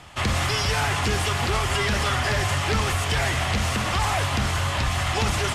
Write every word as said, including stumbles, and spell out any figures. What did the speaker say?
The act is approaching and there is no escape. I must